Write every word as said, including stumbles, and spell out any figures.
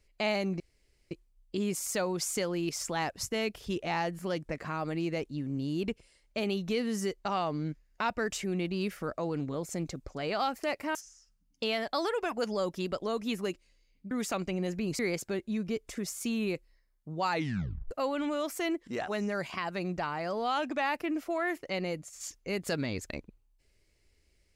And he's so silly slapstick. He adds like the comedy that you need, and he gives um opportunity for Owen Wilson to play off that comedy. And a little bit with Loki, but Loki's like through something and is being serious, but you get to see why Owen Wilson yes. when they're having dialogue back and forth, and it's it's amazing.